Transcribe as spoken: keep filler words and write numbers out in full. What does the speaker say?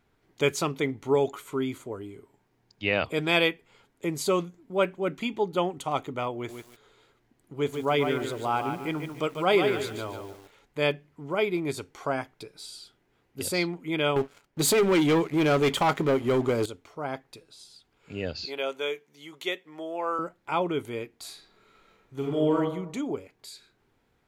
that something broke free for you. Yeah. And that it, and so what, what people don't talk about with, with, with, with writers, writers a lot, a lot and, and, but, but writers, writers know, know that writing is a practice. The yes. same, you know, the same way, you, you know, they talk about yoga as a practice. Yes. You know, the, you get more out of it the more you do it.